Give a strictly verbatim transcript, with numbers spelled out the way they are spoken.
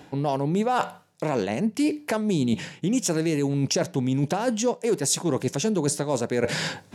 no, non mi va, rallenti, cammini, inizia ad avere un certo minutaggio e io ti assicuro che facendo questa cosa per